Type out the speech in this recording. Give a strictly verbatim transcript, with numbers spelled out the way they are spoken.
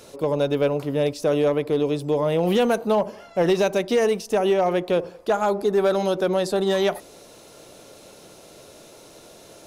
Encore on a des Vallons qui viennent à l'extérieur avec euh, Loris Borin. Et on vient maintenant euh, les attaquer à l'extérieur avec euh, Karaoké des Vallons notamment et Solinaire.